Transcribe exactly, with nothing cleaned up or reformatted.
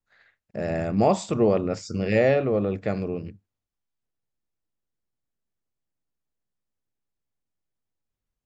آه، مصر ولا السنغال ولا الكاميرون؟